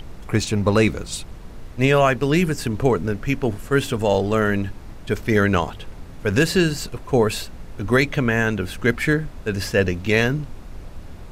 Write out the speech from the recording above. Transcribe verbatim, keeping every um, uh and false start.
Christian believers. Neil, I believe it's important that people first of all learn to fear not. For this is, of course, the great command of Scripture that is said again